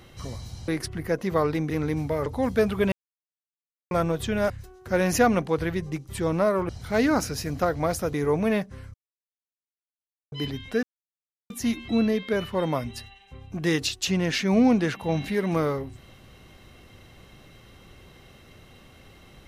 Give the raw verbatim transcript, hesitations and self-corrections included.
explicativ al limbii în limba oricol, pentru că ne la noțiunea care înseamnă, potrivit dicționarului, haioasă sintagma asta de române, abilității unei performanțe. Deci, cine și unde își confirmă